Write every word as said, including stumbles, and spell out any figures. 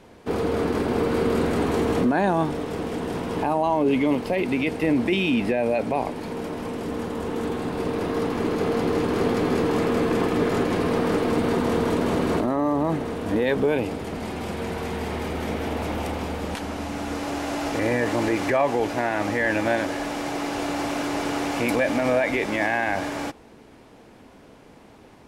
Now, how long is it going to take to get them beads out of that box? Uh-huh. Yeah, buddy. Yeah, it's going to be goggle time here in a minute. Can't let none of that get in your eye.